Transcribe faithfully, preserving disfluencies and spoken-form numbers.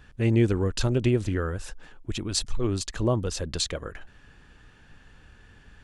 They knew the rotundity of the Earth, which it was supposed Columbus had discovered.